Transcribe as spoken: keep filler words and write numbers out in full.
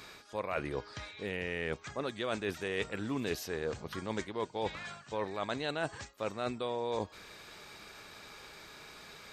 por radio. Eh, bueno, llevan desde el lunes, eh, o si no me equivoco, por la mañana, Fernando